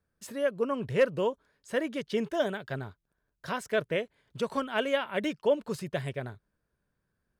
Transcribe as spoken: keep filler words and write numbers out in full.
Gas ᱨᱮᱭᱟᱜ ᱜᱚᱱᱚᱝ ᱰᱷᱮᱨ ᱫᱚ ᱥᱟᱹᱨᱤᱜᱮ ᱪᱤᱱᱛᱟᱹ ᱟᱱᱟᱜ ᱠᱟᱱᱟ, ᱠᱷᱟᱥ ᱠᱟᱨᱛᱮ ᱡᱚᱠᱷᱚᱱ ᱟᱞᱮᱭᱟᱜ ᱟᱹᱰᱤ ᱠᱚᱢ ᱠᱩᱥᱤ ᱛᱟᱦᱮᱸ ᱠᱟᱱᱟ ᱾